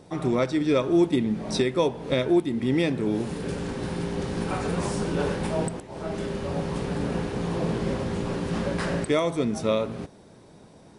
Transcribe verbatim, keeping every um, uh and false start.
图还记不记得屋顶结构？呃，屋顶平面图。标准层。